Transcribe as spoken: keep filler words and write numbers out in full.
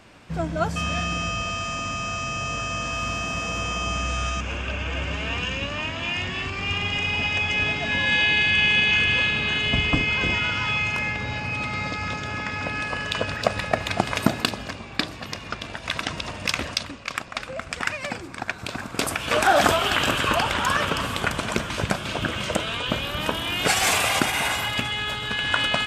So, los!